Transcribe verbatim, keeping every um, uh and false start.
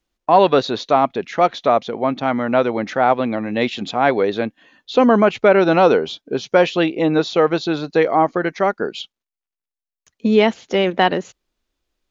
All of us have stopped at truck stops at one time or another when traveling on our nation's highways, and some are much better than others, especially in the services that they offer to truckers. Yes, Dave, that is